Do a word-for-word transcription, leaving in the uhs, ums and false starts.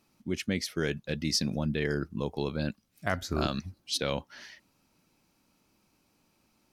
which makes for a, a decent one day or local event. Absolutely. Um, so